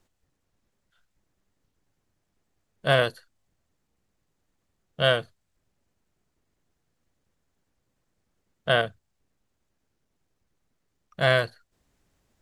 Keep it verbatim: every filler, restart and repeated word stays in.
Evet. Evet. Evet. Evet.